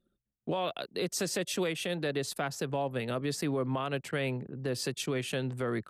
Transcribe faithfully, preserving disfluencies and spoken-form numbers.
Well, it's a situation that is fast evolving. Obviously, we're monitoring the situation very